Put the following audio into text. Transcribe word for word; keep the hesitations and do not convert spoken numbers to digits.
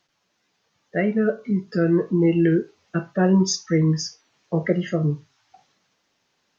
Tyler Hilton naît le à Palm Springs, en Californie.